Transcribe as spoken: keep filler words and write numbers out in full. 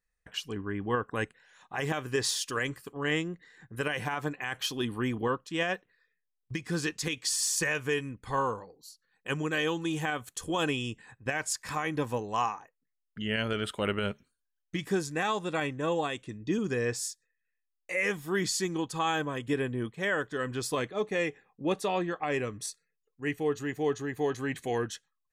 actually rework. Like, I have this strength ring that I haven't actually reworked yet because it takes seven pearls. And when I only have twenty, that's kind of a lot. Yeah, that is quite a bit. Because now that I know I can do this, every single time I get a new character, I'm just like, okay, what's all your items? Reforge, reforge, reforge, reforge.